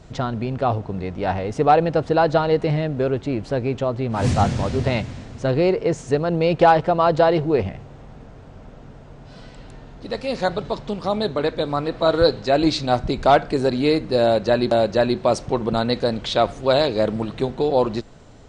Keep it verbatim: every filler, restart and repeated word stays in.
छानबीन का हुक्म दे दिया है। इसी बारे में तफसीलात जान लेते हैं। ब्यूरो चीफ सगीर चौधरी हमारे साथ मौजूद हैं। सगीर, इस ज़िमन में क्या अहकाम जारी हुए हैं? जी देखिए, खैबर पख्तूनख्वा में बड़े पैमाने पर जाली शनाख्ती कार्ड के जरिए जाली जाली पासपोर्ट बनाने का इंकशाफ हुआ है गैर मुल्कियों को, और